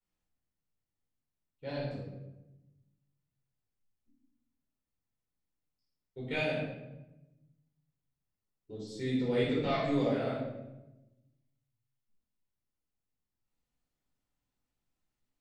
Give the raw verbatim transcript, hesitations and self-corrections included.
क्या है तो? तो क्या है? कुर्सी तो वही तो ताकि हुआ यार।